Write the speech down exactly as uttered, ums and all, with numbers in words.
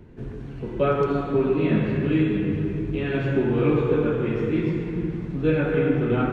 Ο πάγος της πορνείας, πλήρη, είναι ένας φοβερός καταπιεστής που δεν αφήνει τον άνθρωπο